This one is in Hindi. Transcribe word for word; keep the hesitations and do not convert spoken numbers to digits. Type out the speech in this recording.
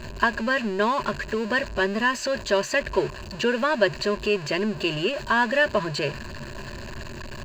अकबर नौ अक्टूबर पंद्रह सौ चौसठ को जुड़वां बच्चों के जन्म के लिए आगरा पहुँचे।